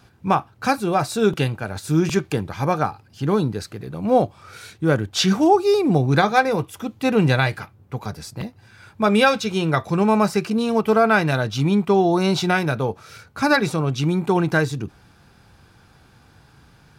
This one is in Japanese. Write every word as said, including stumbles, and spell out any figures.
まあ数は数件から数十件と幅が広いんですけれども、いわゆる地方議員も裏金を作ってるんじゃないかとかですね、まあ、宮内議員がこのまま責任を取らないなら自民党を応援しないなど、かなりその自民党に対する